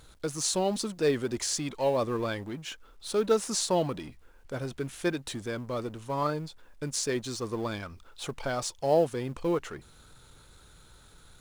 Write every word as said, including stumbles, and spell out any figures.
As the Psalms of David exceed all other language, so does the psalmody that has been fitted to them by the divines and sages of the land surpass all vain poetry.